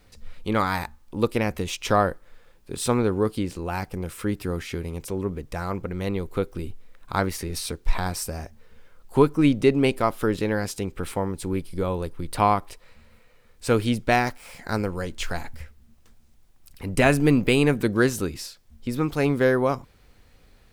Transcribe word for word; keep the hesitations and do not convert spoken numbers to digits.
You know, I looking at this chart, some of the rookies lack in the free throw shooting. It's a little bit down, but Immanuel Quickley obviously has surpassed that. Quickley did make up for his interesting performance a week ago, like we talked. So he's back on the right track. Desmond Bane of the Grizzlies. He's been playing very well.